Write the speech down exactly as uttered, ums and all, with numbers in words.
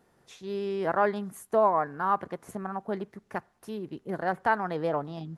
Rolling Stone, no? Perché ti sembrano quelli più cattivi. In realtà non è vero niente.